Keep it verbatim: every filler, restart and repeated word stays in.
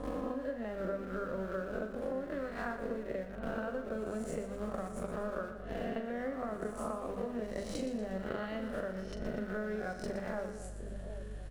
and rode her over. But before they were halfway there, another boat went sailing across the harbor, and Mary Margaret saw a woman and two men, Ian and Ernest, and hurry up to the house.